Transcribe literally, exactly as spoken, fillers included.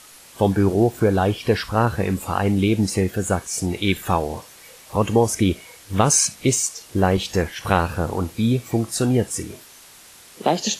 Vom Büro für leichte Sprache im Verein Lebenshilfe Sachsen e V Frau Dmowski, was ist leichte Sprache und wie funktioniert sie? Leichte